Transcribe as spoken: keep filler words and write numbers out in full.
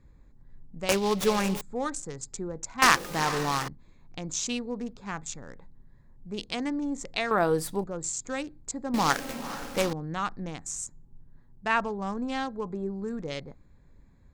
They will join forces to attack Babylon, and she will be captured. The enemy's arrows will go straight to the mark. They will not miss. Babylonia will be looted